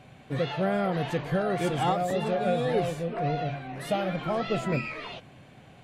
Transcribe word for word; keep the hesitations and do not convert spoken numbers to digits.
It's a crown, it's a curse, it as well as a, as a, a sign of accomplishment.